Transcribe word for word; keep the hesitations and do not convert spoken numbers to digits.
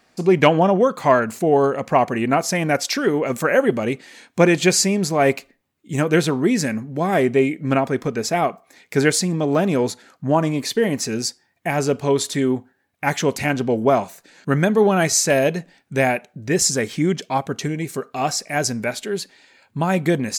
possibly don't want to work hard for a property. I'm not saying that's true for everybody, but it just seems like, you know, there's a reason why they Monopoly put this out, because they're seeing millennials wanting experiences as opposed to actual tangible wealth. Remember when I said that this is a huge opportunity for us as investors? My goodness,